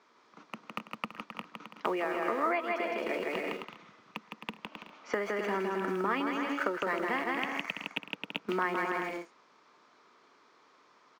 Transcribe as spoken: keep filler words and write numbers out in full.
We are ready to integrate. So this becomes minus cosine of x minus